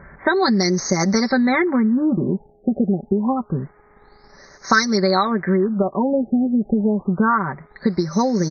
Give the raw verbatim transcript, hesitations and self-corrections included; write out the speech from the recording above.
Someone then said that if a man were needy, he could not be happy. Finally, they all agreed that only he who possessed God could be holy